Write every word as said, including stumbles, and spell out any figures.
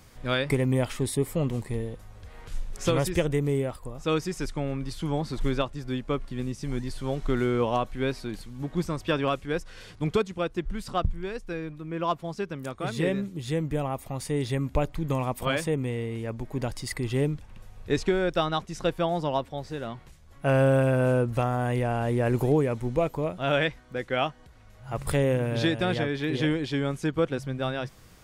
ouais. que les meilleures choses se font, donc euh, ça je m'inspire des meilleurs, quoi. Ça aussi, c'est ce qu'on me dit souvent, c'est ce que les artistes de hip-hop qui viennent ici me disent souvent, que le rap U S, beaucoup s'inspirent du rap U S. Donc toi, tu pourrais être plus rap U S, mais le rap français, t'aimes bien quand même? J'aime, mais... j'aime bien le rap français, j'aime pas tout dans le rap français, ouais. mais il y a beaucoup d'artistes que j'aime. Est-ce que t'as un artiste référence dans le rap français, là? Euh, ben, il y a, y a le gros, il y a Booba, quoi. Ah ouais, d'accord. Après, euh, j'ai, j'ai, j'ai, a... j'ai eu un de ses potes la semaine dernière.